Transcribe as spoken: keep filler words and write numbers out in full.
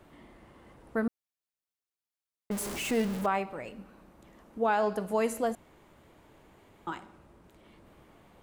should vibrate, while the voiceless